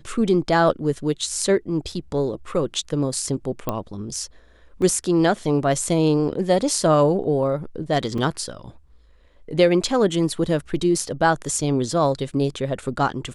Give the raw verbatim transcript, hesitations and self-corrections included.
prudent doubt with which certain people approached the most simple problems, risking nothing by saying, "That is so," or "That is not so." Their intelligence would have produced about the same result if nature had forgotten to